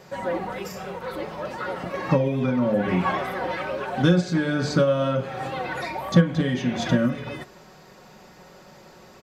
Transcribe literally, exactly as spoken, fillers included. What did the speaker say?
Golden oldie. This is uh, Temptations tune.